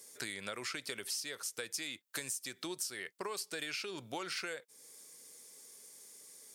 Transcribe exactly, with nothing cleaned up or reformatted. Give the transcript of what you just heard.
Ты, нарушитель всех статей Конституции, просто решил больше